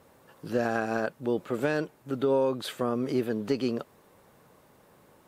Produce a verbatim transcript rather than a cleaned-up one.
that will prevent the dogs from even digging